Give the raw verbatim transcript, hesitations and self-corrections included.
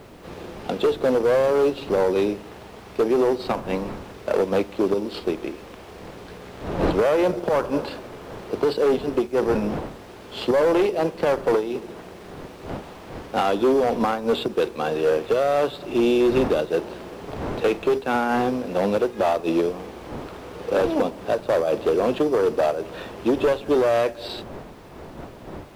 I'm just going to very slowly give you a little something that will make you a little sleepy. It's very important that this agent be given slowly and carefully. Now, you won't mind this a bit, my dear. Just easy does it. Take your time and don't let it bother you. That's, one, that's all right, dear. Don't you worry about it. You just relax.